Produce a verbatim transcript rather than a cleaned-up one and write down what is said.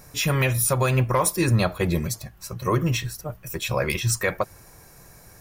чем между собой не просто из необходимости. Сотрудничество — это человеческая потребность.